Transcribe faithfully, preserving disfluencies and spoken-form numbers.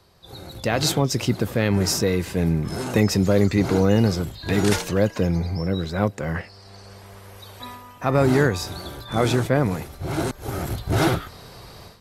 Dad just wants to keep the family safe and thinks inviting people in is a bigger threat than whatever's out there. How about yours? How's your family?